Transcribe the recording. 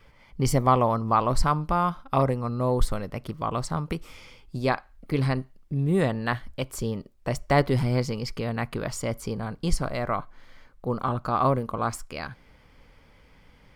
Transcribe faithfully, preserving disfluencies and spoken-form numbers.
niin se valo on valosampaa, auringon nousu on jotenkin valosampi, ja kyllähän myönnä, että siinä, tai täytyyhän Helsingissäkin jo näkyä se, että siinä on iso ero, kun alkaa aurinko laskea.